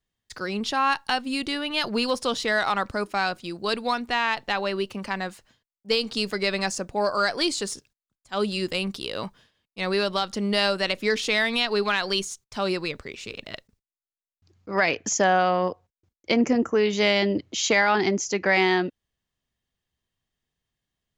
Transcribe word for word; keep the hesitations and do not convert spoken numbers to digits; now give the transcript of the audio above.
screenshot of you doing it. We will still share it on our profile if you would want that. That way we can kind of thank you for giving us support, or at least just tell you thank you. You know, we would love to know that if you're sharing it, we want to at least tell you we appreciate it. Right. So in conclusion, share on Instagram.